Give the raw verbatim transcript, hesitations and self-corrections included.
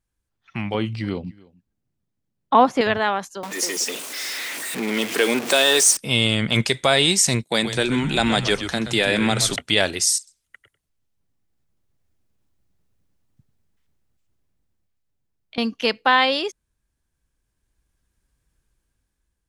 Voy yo. Oh, sí, verdad, vas tú. Sí, Sí, sí, sí. sí. Mi pregunta es, eh, ¿en qué país se encuentra el- la mayor cantidad de marsupiales? ¿En qué país?